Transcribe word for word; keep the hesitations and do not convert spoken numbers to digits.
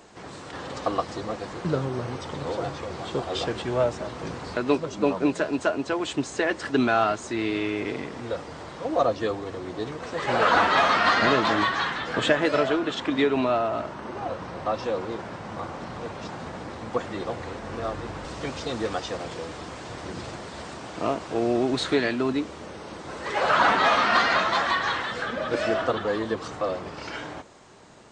تقلقتي ما كثير؟ لا والله ما تقلقتش. شوف الشاب شي واسع. دونك دونك انت انت انت واش مستعد تخدم مع سي؟ لا هو راه جاوي انا وداني ما كنتش انا. واش حيد راه جاوي الشكل ديالو ما راه جاوي بوحدي اوكي ما يمكنش ندير مع شي راجل. اه وسفير العلودي بس الضربه هي اللي مخفره.